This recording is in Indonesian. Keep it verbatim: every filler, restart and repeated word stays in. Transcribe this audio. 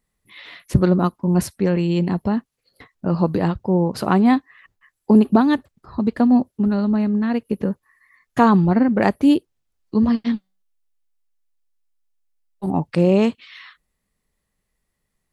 Sebelum aku nge-spillin apa eh, hobi aku. Soalnya unik banget hobi kamu, menurut lumayan menarik gitu. Kamar berarti lumayan oke.